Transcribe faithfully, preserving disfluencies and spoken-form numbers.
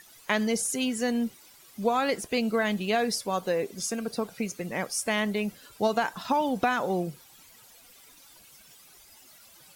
And this season, while it's been grandiose, while the, the cinematography's been outstanding, while that whole battle